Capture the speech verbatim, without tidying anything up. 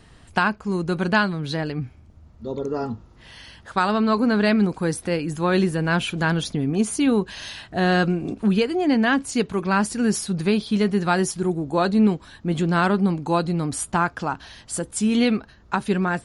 Taklu, dobar dan vam želim. Dobar dan. Hvala vam mnogo na vremenu koje ste izdvojili za našu današnju emisiju. Um, Ujedinjene nacije proglasile su dve hiljade dvadeset drugu godinu Međunarodnom godinom stakla sa ciljem afirmacije